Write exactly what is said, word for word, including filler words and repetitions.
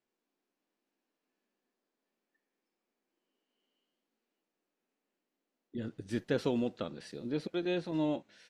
いや、絶対そう思ったんですよ。で、それで、その、